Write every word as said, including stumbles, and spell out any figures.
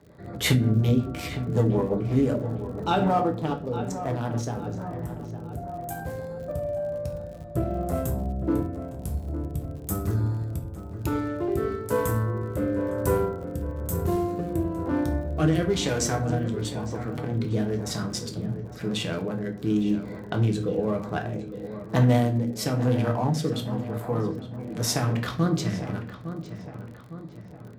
to make the world real. I'm Robert Kaplowitz, and I'm a sound designer. On every show, sound designers are responsible for putting together the sound system for the show, whether it be a musical or a play. And then sound designers are also responsible for the sound content.